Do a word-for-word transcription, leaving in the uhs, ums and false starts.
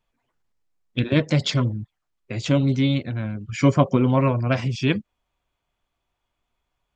اللي هي بتاعت شاومي. بتاعت شاومي دي انا بشوفها كل مره وانا رايح الجيم.